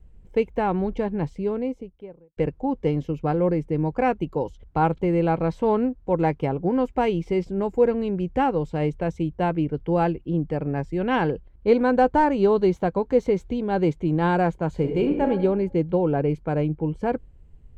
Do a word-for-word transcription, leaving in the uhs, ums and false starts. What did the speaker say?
afecta a muchas naciones y que repercute en sus valores democráticos, parte de la razón por la que algunos países no fueron invitados a esta cita virtual internacional. El mandatario destacó que se estima destinar hasta setenta millones de dólares para impulsar